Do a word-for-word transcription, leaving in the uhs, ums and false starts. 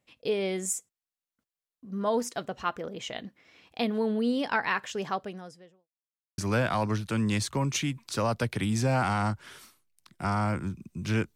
is most of the population. And when we are actually helping those visual zle, alebo že to neskončí celá tá kríza a, a že